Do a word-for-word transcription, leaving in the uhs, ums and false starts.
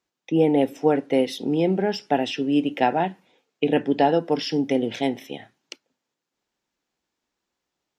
Tiene fuertes miembros para subir y cavar y reputado por su inteligencia.